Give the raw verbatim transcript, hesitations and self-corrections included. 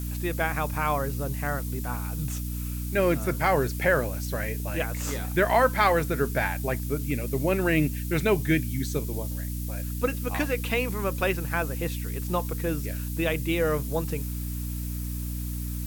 be about how power is inherently bad. No, it's um, the power is perilous, right? Like, yes. Yeah. There are powers that are bad, like the you know the One Ring. There's no good use of the One Ring, but but it's because um, it came from a place and has a history. It's not because yeah. the idea of wanting